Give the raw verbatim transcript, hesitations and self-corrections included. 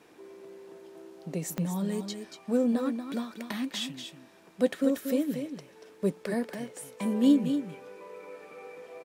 This knowledge will not block action, but will fill it with purpose and meaning.